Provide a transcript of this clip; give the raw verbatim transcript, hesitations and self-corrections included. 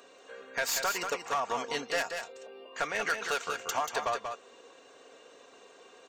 has studied the problem in depth. Commander Clifford talked about